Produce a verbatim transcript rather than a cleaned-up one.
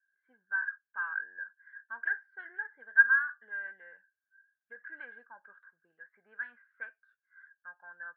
petit vert pâle, là. Donc là, celui-là, c'est vraiment le, le, le plus léger qu'on peut retrouver, là. C'est des vins secs. Donc, on n'a